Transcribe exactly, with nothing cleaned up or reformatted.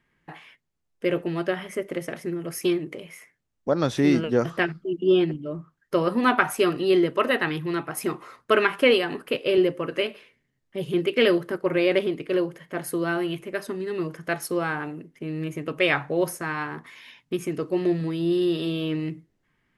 Pero ¿cómo te vas a desestresar si no lo sientes? Bueno, Si no sí, lo yo. estás viviendo. Todo es una pasión y el deporte también es una pasión. Por más que digamos que el deporte, hay gente que le gusta correr, hay gente que le gusta estar sudado. En este caso a mí no me gusta estar sudada. Sí, me siento pegajosa, me siento como muy... em,